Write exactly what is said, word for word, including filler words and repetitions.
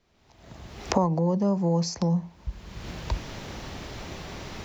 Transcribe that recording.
погода в осло